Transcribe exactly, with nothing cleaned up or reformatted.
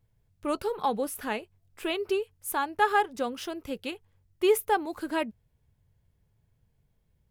প্রথম অবস্থায় ট্রেনটি সান্তাহার জংশন থেকে তিস্তা মুখঘাট